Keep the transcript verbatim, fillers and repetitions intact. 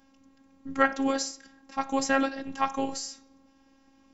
Bratwurst, taco salad and tacos.